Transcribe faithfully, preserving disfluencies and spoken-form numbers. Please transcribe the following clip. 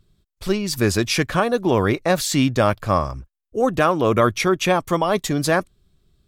Please visit Shekinah Glory F C dot com or download our church app from iTunes app.